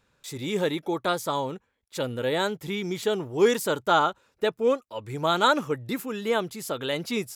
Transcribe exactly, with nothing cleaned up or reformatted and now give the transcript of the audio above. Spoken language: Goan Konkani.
श्रीहरीकोटासावन चंद्रयान थ्री मिशन वयर सरता तें पळोवन अभिमानान हड्डीं फुल्लीं आमचीं सगल्यांचींच.